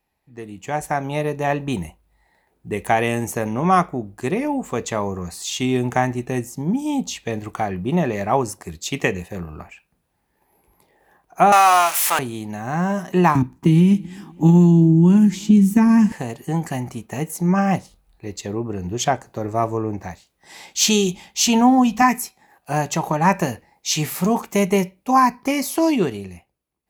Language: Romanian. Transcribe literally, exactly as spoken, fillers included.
delicioasa miere de albine, de care însă numai cu greu făceau rost și în cantități mici, pentru că albinele erau zgârcite de felul lor. A, făină, lapte, ouă și zahăr în cantități mari, le ceru Brândușa câtorva voluntari. Și, și nu uitați, ciocolată și fructe de toate soiurile.